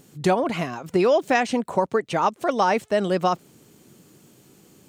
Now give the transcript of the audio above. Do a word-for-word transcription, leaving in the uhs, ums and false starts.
Don't have the old-fashioned corporate job for life, then live off